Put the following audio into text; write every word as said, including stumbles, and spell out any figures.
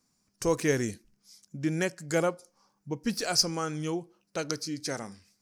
tookeer yi di nekk garab ba picc asamaan ñëw tagg ci caram